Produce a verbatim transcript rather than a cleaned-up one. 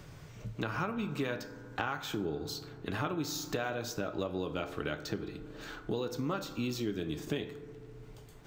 Now, how do we get actuals and how do we status that level of effort activity? Well, it's much easier than you think.